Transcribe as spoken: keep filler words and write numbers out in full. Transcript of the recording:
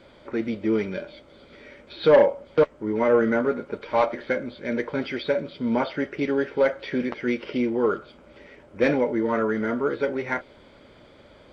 be doing this. So we want to remember that the topic sentence and the clincher sentence must repeat or reflect two to three key words. Then what we want to remember is that we have